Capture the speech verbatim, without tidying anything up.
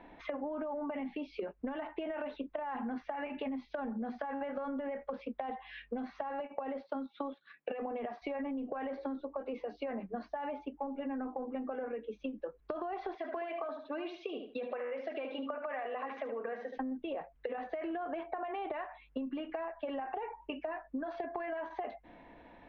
seguro un beneficio, no las tiene registradas, no sabe quiénes son, no sabe dónde depositar, no sabe cuáles son sus remuneraciones ni cuáles son sus cotizaciones, no sabe si cumplen o no cumplen con los requisitos. Todo eso se puede construir, sí, y es por eso que hay que incorporarlas al seguro de cesantía, pero hacerlo de esta manera implica que en la práctica no se pueda hacer.